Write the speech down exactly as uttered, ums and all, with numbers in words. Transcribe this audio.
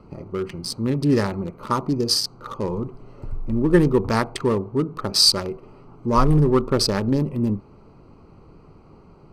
okay, version. So I'm going to do that. I'm going to copy this code, and we're going to go back to our WordPress site, log into the WordPress admin, and then